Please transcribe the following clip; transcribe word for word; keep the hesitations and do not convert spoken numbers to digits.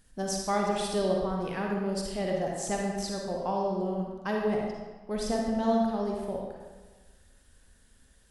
Thus farther still upon the outermost head of that seventh circle all alone, I wed, where sat the melancholy folk.